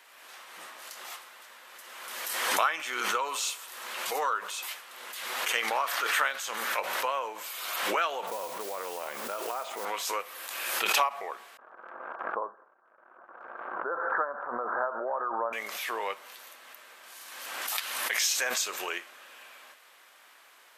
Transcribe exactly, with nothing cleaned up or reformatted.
Mind you, those boards came off the transom above, well above the water line. That last one was the, the top board. So this transom has had water running through it extensively